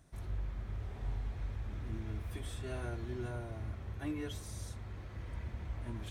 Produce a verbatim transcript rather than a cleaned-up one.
Fuchsia, lila, anjers en